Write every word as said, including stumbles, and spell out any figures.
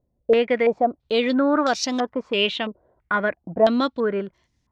ഏകദേശം എഴുന്നൂറ് വർഷങ്ങൾക്ക് ശേഷം അവർ ബ്രഹ്മപൂരിൽ